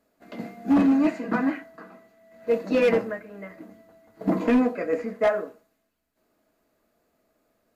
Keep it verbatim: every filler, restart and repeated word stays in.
Mi niña Silvana. ¿Qué quieres, Macrina? Tengo que decirte algo.